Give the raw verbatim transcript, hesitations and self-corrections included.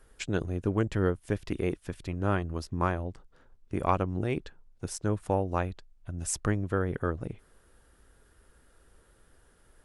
Fortunately, the winter of fifty-eight fifty-nine was mild, the autumn late, the snowfall light, and the spring very early.